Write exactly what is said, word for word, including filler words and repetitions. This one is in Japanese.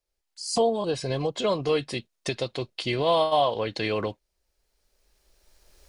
そうですね。もちろんドイツ行ってた時は、割とヨーロッ